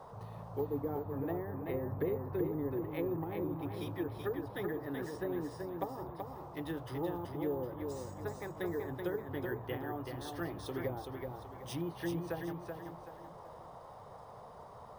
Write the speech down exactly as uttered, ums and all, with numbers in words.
What we got from there is basically when you're in A minor, you can keep your first finger in the same spot and just drop your second finger and third finger down some strings. So we got G string second,